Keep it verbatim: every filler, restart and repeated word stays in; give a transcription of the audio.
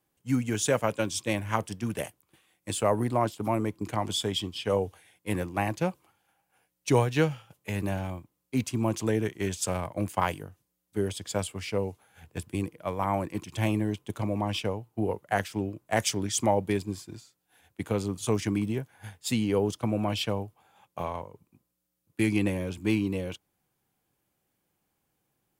you yourself have to understand how to do that. And so I relaunched the Money Making Conversation show in Atlanta, Georgia, and uh, eighteen months later, it's uh, on fire. Very successful show that's been allowing entertainers to come on my show who are actual, actually small businesses because of social media. C E Os come on my show, uh, billionaires, millionaires.